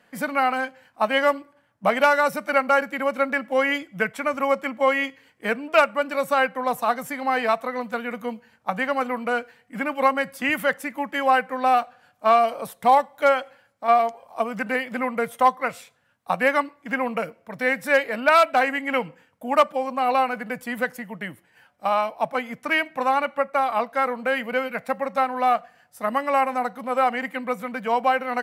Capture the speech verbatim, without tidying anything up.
ഈശ്വരനാണ് അദ്ദേഹം ബഹിരാകാശത്ത് രണ്ടായിരത്തി ഇരുപത്തിരണ്ടിൽ പോയി, ദക്ഷിണ ധ്രുവത്തിൽ പോയി, എന്ത് അഡ്വഞ്ചറസ് ആയിട്ടുള്ള സാഹസികമായ യാത്രകളും തിരഞ്ഞെടുക്കും, അദ്ദേഹം അതിലുണ്ട്. ഇതിനു പുറമെ ചീഫ് എക്സിക്യൂട്ടീവായിട്ടുള്ള സ്റ്റോക്ക് ഇതിൻ്റെ ഇതിലുണ്ട്, സ്റ്റോക്ക് റഷ്, അദ്ദേഹം ഇതിലുണ്ട്. പ്രത്യേകിച്ച് എല്ലാ ഡൈവിങ്ങിലും കൂടെ പോകുന്ന ആളാണ് ഇതിൻ്റെ ചീഫ് എക്സിക്യൂട്ടീവ്. അപ്പോൾ ഇത്രയും പ്രധാനപ്പെട്ട ആൾക്കാരുണ്ട്. ഇവരെ രക്ഷപ്പെടുത്താനുള്ള ശ്രമങ്ങളാണ് നടക്കുന്നത്. American president Joe Biden